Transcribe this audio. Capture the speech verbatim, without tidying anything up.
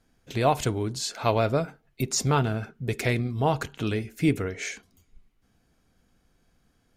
Shortly afterwards, however, its manner became markedly feverish.